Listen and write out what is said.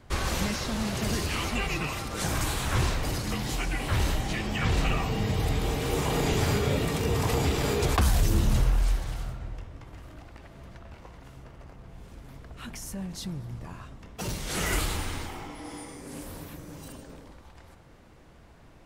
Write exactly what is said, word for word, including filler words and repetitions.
학살 중입니다.